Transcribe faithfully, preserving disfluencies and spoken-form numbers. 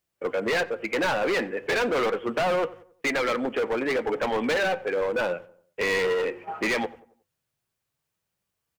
los candidatos, así que nada, bien, esperando los resultados, sin hablar mucho de política porque estamos en veda, pero nada, eh, diríamos